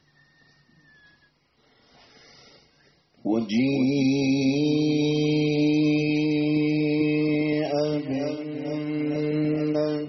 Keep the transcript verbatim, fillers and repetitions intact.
وجيء